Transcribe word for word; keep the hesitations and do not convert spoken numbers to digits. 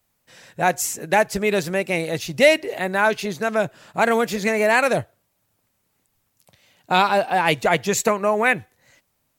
That's that to me doesn't make any. She did, and now she's never. I don't know when she's going to get out of there. Uh, I, I I just don't know when.